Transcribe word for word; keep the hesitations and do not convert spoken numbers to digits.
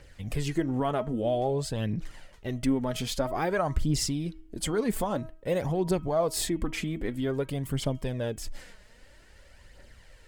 because you can run up walls and and do a bunch of stuff. I have it on P C. It's really fun, and it holds up well. It's super cheap if you're looking for something that's